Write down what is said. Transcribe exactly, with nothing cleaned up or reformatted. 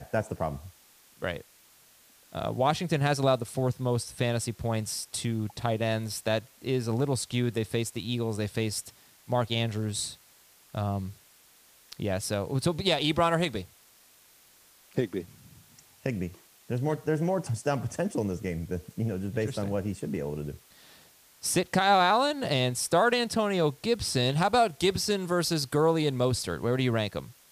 that's the problem. Right. Uh, Washington has allowed the fourth most fantasy points to tight ends. That is a little skewed. They faced the Eagles. They faced Mark Andrews. Um, yeah, so, so yeah, Ebron or Higbee? Higbee. Higbee. There's more There's more touchdown potential in this game, than, you know, just based on what he should be able to do. Sit Kyle Allen and start Antonio Gibson. How about Gibson versus Gurley and Mostert? Where do you rank them?